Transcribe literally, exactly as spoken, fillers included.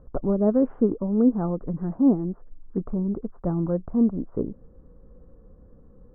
but whatever she only held in her hands retained its downward tendency.